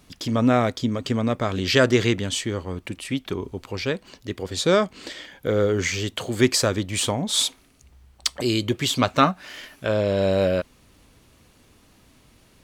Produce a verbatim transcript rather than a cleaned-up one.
qui m'en a, qui, qui m'en a parlé. J'ai adhéré bien sûr euh, tout de suite au, au projet des professeurs. Euh, j'ai trouvé que ça avait du sens. Et depuis ce matin, euh,